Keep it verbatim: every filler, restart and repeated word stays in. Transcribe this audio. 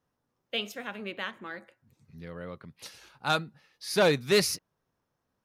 Thanks for having me back, Mark. You're very welcome. Um, so this